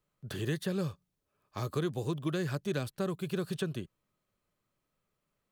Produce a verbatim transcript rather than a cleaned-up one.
ଧୀରେ ଚାଲ । ଆଗରେ ବହୁତ ଗୁଡ଼ାଏ ହାତୀ ରାସ୍ତା ରୋକିକି ରଖିଚନ୍ତି ।